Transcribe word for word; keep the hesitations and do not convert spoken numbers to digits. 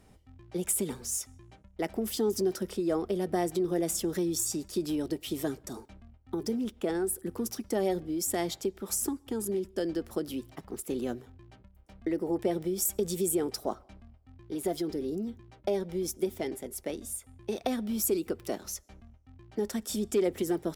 L'excellence. La confiance de notre client est la base d'une relation réussie qui dure depuis vingt ans. En deux mille quinze, le constructeur Airbus a acheté pour cent quinze mille tonnes de produits à Constellium. Le groupe Airbus est divisé en trois. Les avions de ligne, Airbus Defence and Space et Airbus Helicopters. Notre activité la plus importante